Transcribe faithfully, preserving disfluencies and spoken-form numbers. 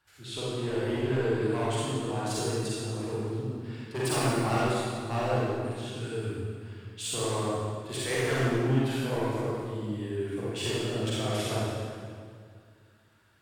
Så bliver hele voksenlivet renset ind, til man holder uden. Det tager man meget, meget alvorligt. Så det skal ikke være muligt for, for, de, for patienterne at klare sig